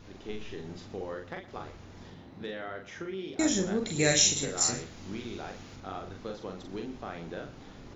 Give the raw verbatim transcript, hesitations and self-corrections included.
Где живут ящерицы?